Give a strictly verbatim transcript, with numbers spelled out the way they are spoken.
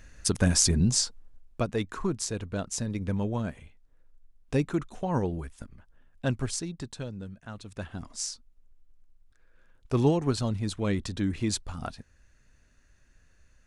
of their sins, but they could set about sending them away. They could quarrel with them and proceed to turn them out of the house. The Lord was on his way to do his part